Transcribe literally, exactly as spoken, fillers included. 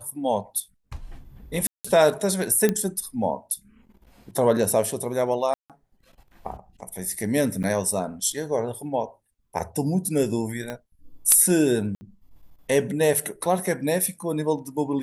remoto. Em vez de estar, estás a ver, cem por cento remoto. Eu trabalhava, sabes que eu trabalhava lá, pá, pá, fisicamente, né, aos anos, e agora remoto. Pá, estou muito na dúvida se é benéfico. Claro que é benéfico a nível de mobilidade